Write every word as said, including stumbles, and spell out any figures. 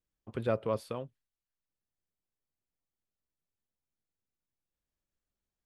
de atuação.